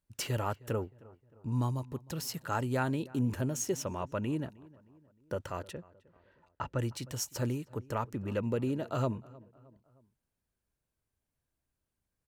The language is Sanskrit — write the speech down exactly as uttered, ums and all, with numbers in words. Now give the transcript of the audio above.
ध्यरात्रौ मम पुत्रस्य कार्याने इन्धनस्य समापनेन, तथा च अपरिचितस्थले कुत्रापि विलम्बनेन अहं